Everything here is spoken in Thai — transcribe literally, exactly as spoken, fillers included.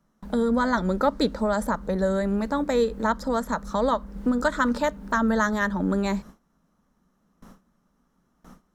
เออวันหลังมึงก็ปิดโทรศัพท์ไปเลยมึงไม่ต้องไปรับโทรศัพท์เขาหรอกมึงก็ทำแค่ตามเวลางานของมึงไง